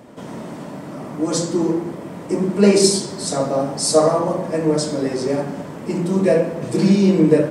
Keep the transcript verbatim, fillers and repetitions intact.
was to in place Sabah, Sarawak, and West Malaysia into that dream that